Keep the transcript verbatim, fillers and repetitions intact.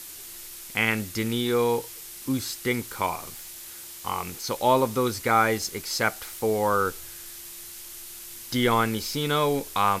and Danil Ustinkov. Um, so all of those guys except for Dionysino um,